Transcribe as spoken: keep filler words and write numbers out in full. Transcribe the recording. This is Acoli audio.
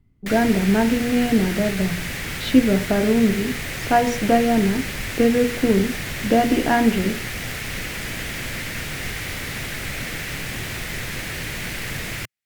Uganda ma gingene adada Sheebah Karungi, Spice Diana, Bebe Cool, Daddy Andrew